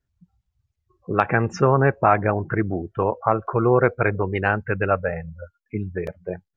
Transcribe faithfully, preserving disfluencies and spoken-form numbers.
La canzone paga un tributo al colore predominante della band, il verde.